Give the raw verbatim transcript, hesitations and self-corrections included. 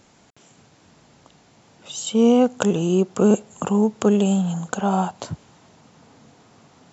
все клипы группы ленинград